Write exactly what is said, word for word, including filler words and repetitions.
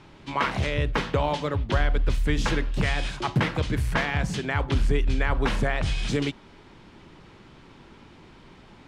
My head, the dog or the rabbit, the fish or the cat. I pick up it fast and that was it and that was that. Jimmy